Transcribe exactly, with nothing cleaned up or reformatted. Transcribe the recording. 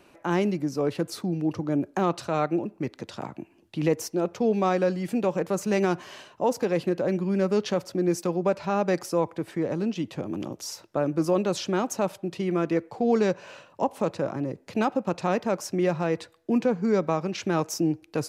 Einige solcher Zumutungen ertragen und mitgetragen. Die letzten Atommeiler liefen doch etwas länger. Ausgerechnet ein grüner Wirtschaftsminister Robert Habeck sorgte für L N G-Terminals. Beim besonders schmerzhaften Thema der Kohle opferte eine knappe Parteitagsmehrheit unter hörbaren Schmerzen das